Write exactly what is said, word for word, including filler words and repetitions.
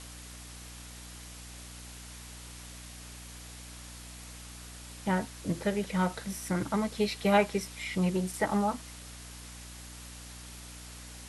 Ya tabii ki haklısın ama keşke herkes düşünebilse ama